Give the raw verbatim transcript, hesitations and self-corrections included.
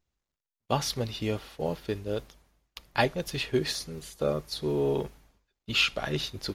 Was man hier vorfindet, eignet sich höchstens dazu, die Speichen zu